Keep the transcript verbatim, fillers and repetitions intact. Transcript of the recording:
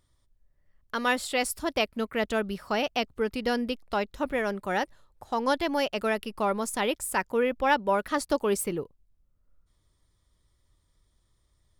আমাৰ শ্ৰেষ্ঠ টেকন'ক্ৰেটৰ বিষয়ে এক প্ৰতিদ্বন্দ্বীক তথ্য প্ৰেৰণ কৰাত খঙতে মই এগৰাকী কৰ্মচাৰীক চাকৰিৰ পৰা বৰ্খাস্ত কৰিছিলোঁ।